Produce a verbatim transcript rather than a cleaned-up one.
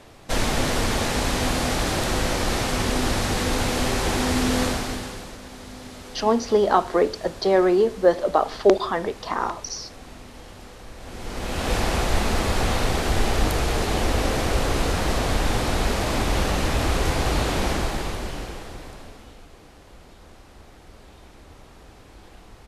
Jointly operate a dairy with about four hundred cows.